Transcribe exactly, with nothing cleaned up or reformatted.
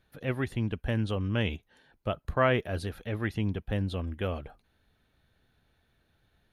everything depends on me, but pray as if everything depends on God.